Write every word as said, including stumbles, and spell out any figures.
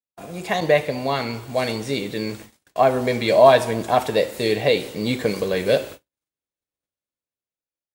you came back and won one N Z, and I remember your eyes when after that third heat, and you couldn't believe it.